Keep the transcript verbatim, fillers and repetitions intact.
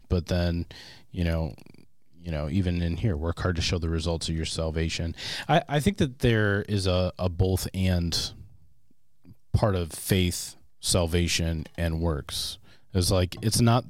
but then, you know, you know, even in here, work hard to show the results of your salvation. I, I think that there is a, a both and part of faith, salvation, and works. It's like, it's not